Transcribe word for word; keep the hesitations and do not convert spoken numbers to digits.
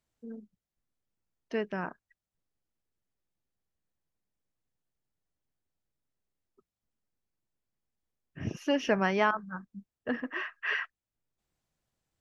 嗯，对的。是什么样的？